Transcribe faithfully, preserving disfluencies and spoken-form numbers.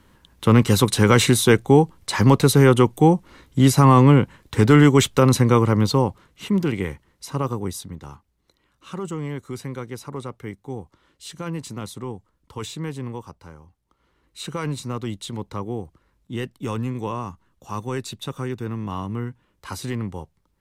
저는 계속 제가 실수했고 잘못해서 헤어졌고 이 상황을 되돌리고 싶다는 생각을 하면서 힘들게 살아가고 있습니다. 하루 종일 그 생각에 사로잡혀 있고 시간이 지날수록 더 심해지는 것 같아요. 시간이 지나도 잊지 못하고 옛 연인과 과거에 집착하게 되는 마음을 다스리는 법,